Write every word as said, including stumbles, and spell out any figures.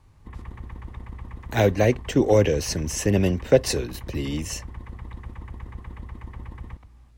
I would like to order some cinnamon pretzels, please.